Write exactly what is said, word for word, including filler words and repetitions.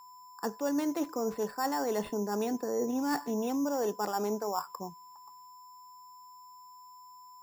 Actualmente es concejala del Ayuntamiento de Dima y miembro del Parlamento Vasco.